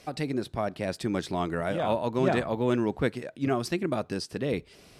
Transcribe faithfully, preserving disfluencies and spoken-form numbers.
Not taking this podcast too much longer. I, yeah. I'll, I'll go into, yeah. I'll go in real quick. You know, I was thinking about this today.